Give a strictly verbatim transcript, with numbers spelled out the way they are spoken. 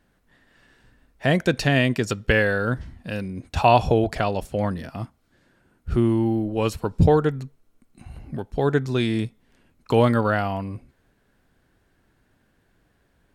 Hank the Tank is a bear in Tahoe, California, who was reported reportedly going around